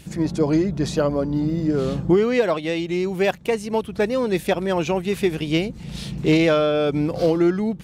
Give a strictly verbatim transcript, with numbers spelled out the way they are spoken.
Film historique, des cérémonies euh... Oui, oui, alors il, y a, il est ouvert quasiment toute l'année, on est fermé en janvier-février et euh, on le loue